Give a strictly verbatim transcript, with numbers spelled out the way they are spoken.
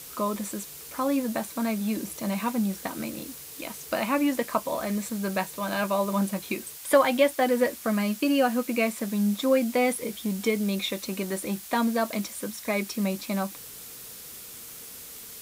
go. This is probably the best one I've used, and I haven't used that many. Yes, but I have used a couple, and this is the best one out of all the ones I've used. So I guess that is it for my video. I hope you guys have enjoyed this. If you did, make sure to give this a thumbs up and to subscribe to my channel.